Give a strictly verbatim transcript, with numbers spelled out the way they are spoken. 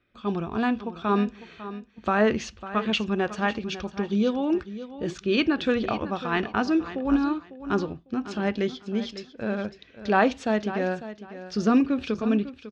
oder Online-Programm, weil ich sprach ja schon von der zeitlichen Strukturierung. Es geht natürlich auch über rein asynchrone, also ne, zeitlich nicht äh, gleichzeitige Zusammenkünfte, Kommunik